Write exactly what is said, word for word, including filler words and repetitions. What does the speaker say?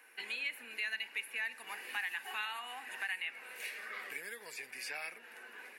El M I es un día tan especial como es para la FAO y para N E P. Primero, concientizar